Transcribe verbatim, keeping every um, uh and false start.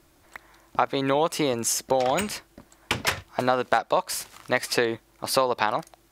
I've been naughty and spawned another bat box next to a solar panel.